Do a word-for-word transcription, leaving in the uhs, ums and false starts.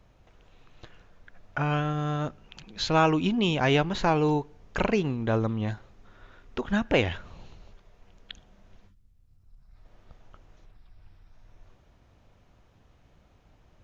Uh, selalu ini ayamnya selalu kering dalamnya. Itu kenapa ya?